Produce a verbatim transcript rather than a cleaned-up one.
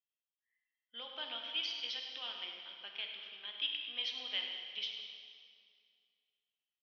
L'OpenOffice és actualment el paquet ofimàtic més modern disponible.